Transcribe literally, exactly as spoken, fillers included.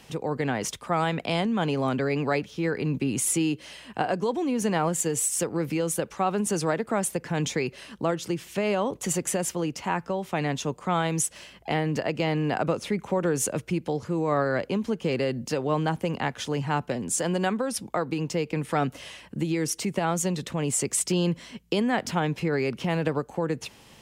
to organized crime and money laundering right here in B C. Uh, a Global News analysis reveals that provinces right across the country largely fail to successfully tackle financial crimes. And again, about three quarters of people who are implicated, well, nothing actually happens. And the numbers are being taken from the years two thousand to twenty sixteen. In that time period, Canada recorded th-